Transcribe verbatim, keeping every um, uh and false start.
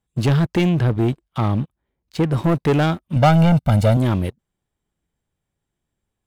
ᱡᱟᱦᱟᱸᱛᱤᱱ ᱫᱷᱟᱹᱵᱤᱡ ᱟᱢ ᱪᱮᱫᱦᱚᱸ ᱛᱮᱞᱟ ᱵᱟᱝ ᱮᱢ ᱯᱟᱸᱡᱟ ᱧᱟᱢᱮᱫ ᱾